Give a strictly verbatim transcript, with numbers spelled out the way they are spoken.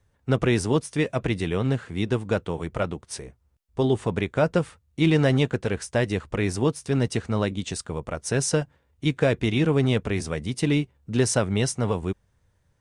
на производстве определенных видов готовой продукции, полуфабрикатов или на некоторых стадиях производственно-технологического процесса и кооперирование производителей для совместного выпуска.